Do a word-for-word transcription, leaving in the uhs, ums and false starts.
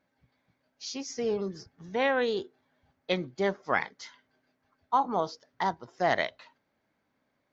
She seems very indifferent, almost apathetic.